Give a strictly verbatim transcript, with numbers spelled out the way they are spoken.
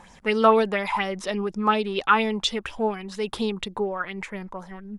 They lowered their heads, and with mighty, iron-tipped horns they came to gore and trample him.